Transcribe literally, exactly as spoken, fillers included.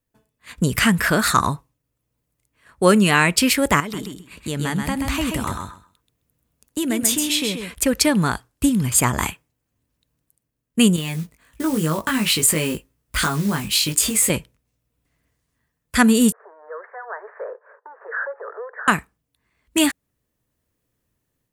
你看可好？我女儿知书达理，也蛮般配的哦。一门亲事就这么定了下来。那年陆游二十岁，唐婉十七岁，他们一起游山玩水，一起喝酒撸串儿，面